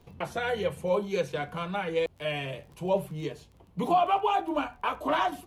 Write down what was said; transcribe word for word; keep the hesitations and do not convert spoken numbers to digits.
Asa ye four years ya kan na ye eh twelve years because babo aduma akura